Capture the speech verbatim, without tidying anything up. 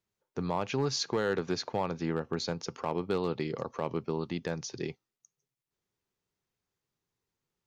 The modulus squared of this quantity represents a probability or probability density.